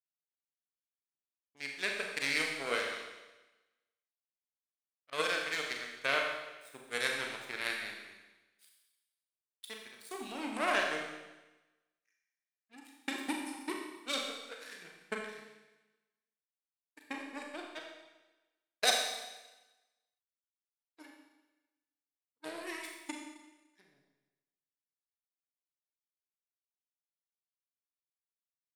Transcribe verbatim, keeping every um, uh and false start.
Mi plata escribió un poema. Ahora creo que me está superando emocionalmente. Che, pero son muy malos.